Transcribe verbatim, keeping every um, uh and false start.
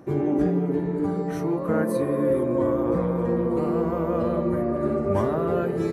шукати мами.